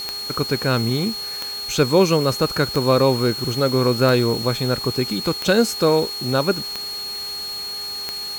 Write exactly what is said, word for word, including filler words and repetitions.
narkotykami, przewożą na statkach towarowych różnego rodzaju właśnie narkotyki i to często nawet